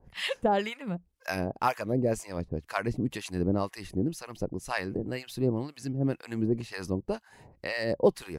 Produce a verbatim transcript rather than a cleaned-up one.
Terliğini mi? Ee, arkamdan gelsin yavaş yavaş. Kardeşim üç yaşındaydı, ben altı yaşındaydım. Sarımsaklı sahilde Naim Süleymanoğlu bizim hemen önümüzdeki şezlongda e, oturuyor.